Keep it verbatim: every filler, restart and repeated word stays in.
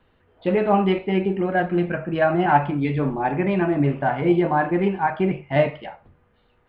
चलिए तो हम देखते हैं कि क्लोर-अल्कली प्रक्रिया में आखिर ये जो मार्गरीन हमें मिलता है, ये मार्गरीन आखिर है क्या।